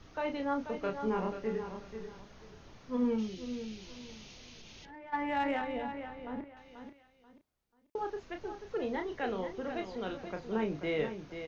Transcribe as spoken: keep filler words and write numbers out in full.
一回でなんとかつながってる。うん。いやいやいやいやいやいや。私別に特に何かのプロフェッショナルとかじゃないんで、